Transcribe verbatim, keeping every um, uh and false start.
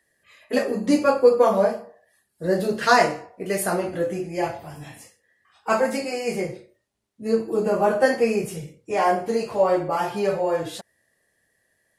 એટલે ઉદ્દીપક કોઈ પણ હોય રજૂ થાય એટલે સામે પ્રતિક્રિયા આપવાના છે. આપણે જે કહીએ છીએ જે વર્તન કહીએ છીએ એ આંતરિક હોય, બાહ્ય હોય,